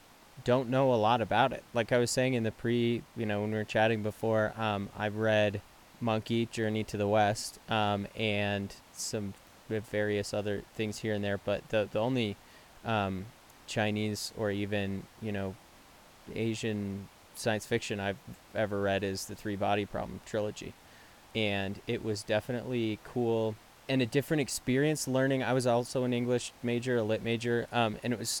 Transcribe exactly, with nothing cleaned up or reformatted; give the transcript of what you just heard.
don't know a lot about it. Like I was saying in the pre, you know, when we were chatting before, um, I've read Monkey, Journey to the West, um, and some various other things here and there, but the the only um, Chinese or even, you know, Asian science fiction I've ever read is the Three Body Problem trilogy, and it was definitely cool and a different experience learning. I was also an English major, a lit major, um, and it was